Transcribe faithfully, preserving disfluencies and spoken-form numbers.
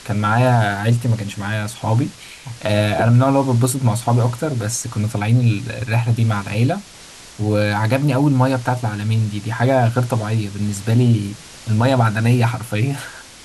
كان معايا عيلتي، ما كانش معايا صحابي. آه، انا من النوع اللي هو بتبسط مع صحابي اكتر، بس كنا طالعين ال- الرحله دي مع العيله. وعجبني اول الميه بتاعت العلمين دي دي حاجه غير طبيعيه بالنسبه لي. الميه معدنيه حرفيا.